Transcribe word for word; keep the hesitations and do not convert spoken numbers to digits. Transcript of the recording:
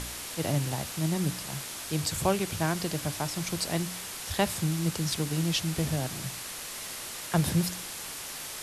mit einem leitenden Ermittler. Demzufolge plante der Verfassungsschutz ein Treffen mit den slowenischen Behörden. Am fünften